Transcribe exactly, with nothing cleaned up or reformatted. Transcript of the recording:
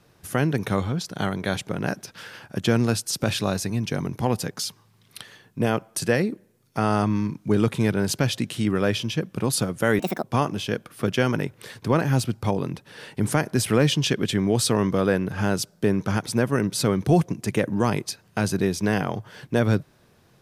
friend and co-host Aaron Gash-Burnett, a journalist specializing in German politics. Now, today, um, we're looking at an especially key relationship, but also a very difficult partnership for Germany, the one it has with Poland. In fact, this relationship between Warsaw and Berlin has been perhaps never so important to get right as it is now. Never